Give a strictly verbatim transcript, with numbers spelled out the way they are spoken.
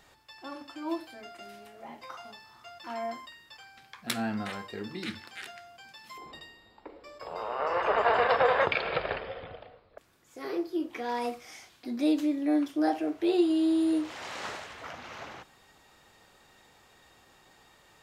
I'm closer to the red car. And I'm a letter B. Thank you guys. Today we learned letter B.